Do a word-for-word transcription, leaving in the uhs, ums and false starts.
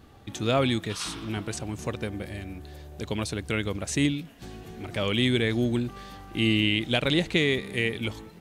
B dos W, que es una empresa muy fuerte en, en, de comercio electrónico en Brasil, Mercado Libre, Google. Y la realidad es que eh, los